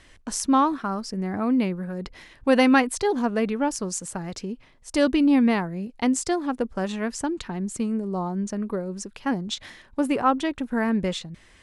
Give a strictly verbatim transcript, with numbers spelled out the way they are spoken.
A small house in their own neighbourhood, where they might still have Lady Russell's society, still be near Mary, and still have the pleasure of sometimes seeing the lawns and groves of Kellynch, was the object of her ambition.